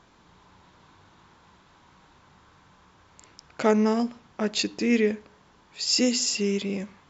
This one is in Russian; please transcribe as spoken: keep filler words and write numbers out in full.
канал а четыре все серии